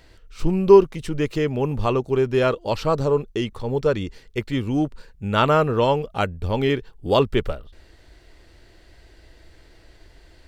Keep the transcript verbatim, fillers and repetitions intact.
সুন্দর কিছু দেখে মন ভালো করে দেয়ার অসাধারণ এই ক্ষমতারই একটি রূপ নানান রং আর ঢংয়ের ওয়ালপেপার